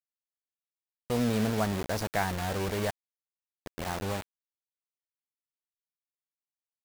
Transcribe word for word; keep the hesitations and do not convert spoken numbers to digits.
ช่วงนี้มันวันหยุดราชการนะรู้หรือยังยาวด้วย